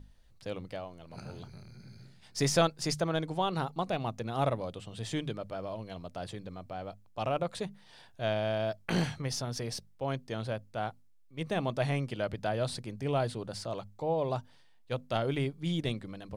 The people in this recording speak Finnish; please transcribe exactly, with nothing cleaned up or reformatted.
Se ei ollut mikään ongelma mulla. Siis se on siis tämmöinen niinku vanha matemaattinen arvoitus on siis syntymäpäiväongelma tai syntymäpäiväparadoksi, öö, missä on siis pointti on se, että miten monta henkilöä pitää jossakin tilaisuudessa olla koolla, jotta yli viisikymmentä